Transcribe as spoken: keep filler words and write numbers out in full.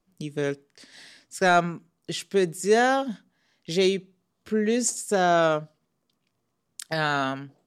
Ils veulent... C'est comme, je peux dire, j'ai eu plus... Euh, euh,